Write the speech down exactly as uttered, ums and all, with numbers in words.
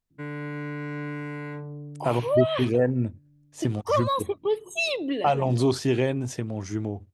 Alonso Sirène, c'est mon Comment jumeau. c'est possible? Alonso Sirène, c'est mon jumeau.